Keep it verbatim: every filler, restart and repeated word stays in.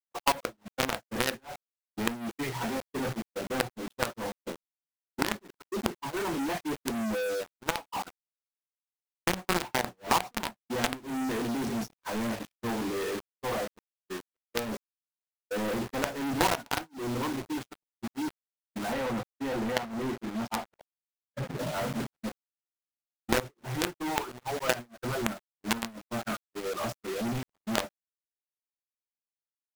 ثقافه المجتمع ساعدها، لان في حاجات كده في التربيه في منشات موجوده. لكن تقسيم القاهره من ناحيه الراحه كان كل حاجه راحه، يعني البيزنس، الحياه، الشغل، سرعه الانتاج، الكلام، الوقت عن اللي برضه كل شيء جديد، العيا والنفسيه اللي هي عمليه الناس فهمته ان هو يعني يتمنى ان هو ينتشر في العصر اليومي.